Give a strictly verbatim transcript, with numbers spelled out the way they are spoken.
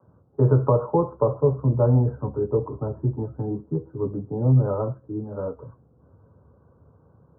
Этот подход способствует дальнейшему притоку значительных инвестиций в Объединенные Арабские Эмираты.